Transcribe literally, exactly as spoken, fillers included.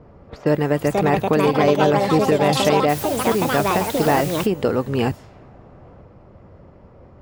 Többször nevezett már kollégáival a főzőversenyre, szerint a fesztivál két dolog miatt